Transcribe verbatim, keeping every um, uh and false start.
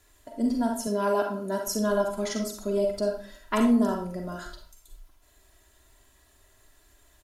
internationaler und nationaler Forschungsprojekte einen Namen gemacht.